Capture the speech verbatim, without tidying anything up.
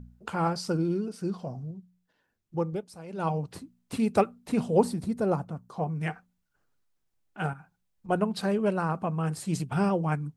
ลูกค้าซื้อซื้อของบนเว็บไซต์เราที่ที่ที่โฮสต์อยู่ที่ตลาด .com เนี่ยอ่ามันต้องใช้เวลาประมาณสี่สิบห้าวัน